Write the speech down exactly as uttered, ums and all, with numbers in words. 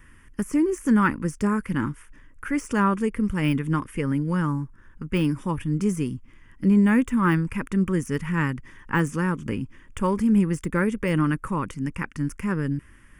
As soon as the night was dark enough, Chris loudly complained of not feeling well, of being hot and dizzy, and in no time Captain Blizzard had, as loudly, told him he was to go to bed on a cot in the captain's cabin.